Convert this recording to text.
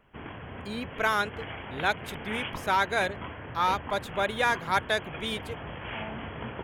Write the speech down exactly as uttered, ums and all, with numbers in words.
ई प्रान्त लक्षद्वीप सागर आ पछबरिया घाटक बीच